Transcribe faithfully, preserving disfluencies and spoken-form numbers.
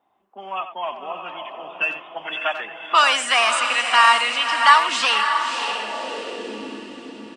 Com a, com a voz a gente consegue se comunicar bem. Pois é, secretário, a gente dá um jeito.